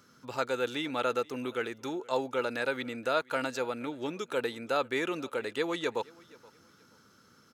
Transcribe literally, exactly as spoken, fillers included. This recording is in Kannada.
ಭಾಗದಲ್ಲಿ ಮರದ ತುಂಡುಗಳಿದ್ದು ಅವುಗಳ ನೆರವಿನಿಂದ ಕಣಜವನ್ನು ಒಂದು ಕಡೆಯಿಂದ ಬೇರೊಂದು ಕಡೆಗೆ ಒಯ್ಯಬಹುದು.